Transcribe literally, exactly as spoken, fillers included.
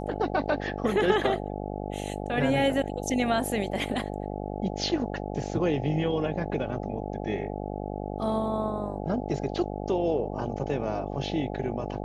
本当ですか？とりあえず投資に回すみたいな。いちおくってすごい微妙な額だなと思ってて、あなんていうんですか、ちょっと、あの、例えば欲しい車高